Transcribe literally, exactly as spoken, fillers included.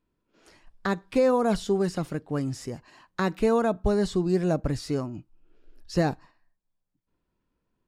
¿A qué hora sube esa frecuencia? ¿A qué hora puede subir la presión? O sea,